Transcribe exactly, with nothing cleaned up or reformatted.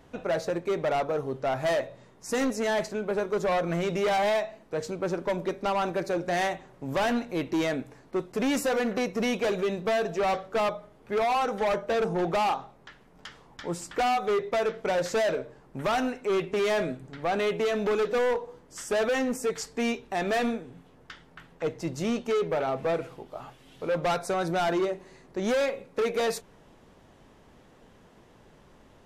Pressure के बराबर होता है। सिंस यहां एक्सटर्नल प्रेशर कुछ और नहीं दिया है तो एक्सटर्नल प्रेशर को हम कितना मानकर चलते हैं, वन एटी एम। तो तीन सौ तिहत्तर केल्विन पर जो आपका प्योर वाटर होगा उसका vapour pressure one eighty M, one eighty M बोले तो सात सौ साठ एम एम एच जी के बराबर होगा। बोलो बात समझ में आ रही है। तो ये ट्रिक है।